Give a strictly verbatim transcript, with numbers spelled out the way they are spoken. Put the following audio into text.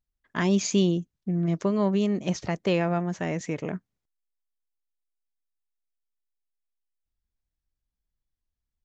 Ahí sí, me pongo bien estratega, vamos a decirlo.